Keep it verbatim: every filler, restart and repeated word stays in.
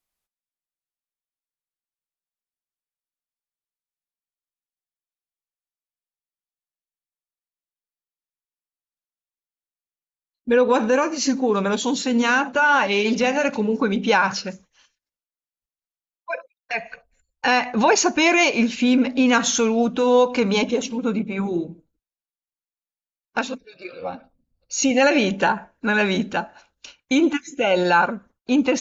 Me lo guarderò di sicuro, me lo sono segnata e il genere comunque mi piace. Poi, ecco, eh, vuoi sapere il film in assoluto che mi è piaciuto di più? Adesso te lo dico, guarda. Sì, nella vita, nella vita. Interstellar.